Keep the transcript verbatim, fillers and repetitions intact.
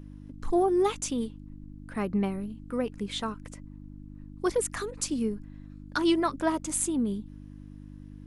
"Poor Letty!" cried Mary, greatly shocked. "What has come to you? Are you not glad to see me?"